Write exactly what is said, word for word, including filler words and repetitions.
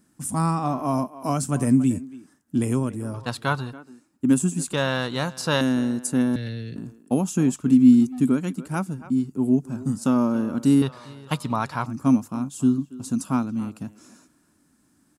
fra, og, og, og også hvordan vi laver det. Lad os gøre det. Jamen, jeg synes, vi skal ja, tage, tage oversøs, fordi vi dykker ikke rigtig kaffe i Europa. Mm. Så, og det er rigtig meget kaffe, der kommer fra Syd- og Centralamerika.